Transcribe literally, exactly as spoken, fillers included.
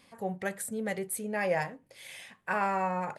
komplexní medicína je. A